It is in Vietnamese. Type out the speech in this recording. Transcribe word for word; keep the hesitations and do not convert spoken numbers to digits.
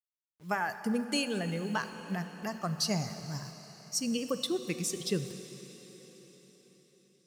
Và thì mình tin là nếu bạn đang, đang còn trẻ và suy nghĩ một chút về cái sự trưởng